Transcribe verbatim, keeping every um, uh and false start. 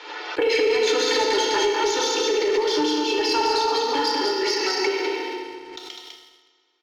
Prefieren sustratos arenosos y pedregosos y las aguas hondas donde se mantiene.